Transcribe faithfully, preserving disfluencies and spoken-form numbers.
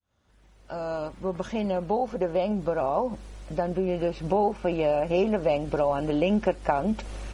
Uh, we beginnen boven de wenkbrauw. Dan doe je dus boven je hele wenkbrauw aan de linkerkant